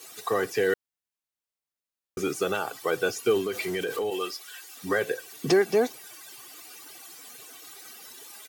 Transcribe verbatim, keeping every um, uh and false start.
criteria because it's an ad, right? They're still looking at it all as Reddit. There, there's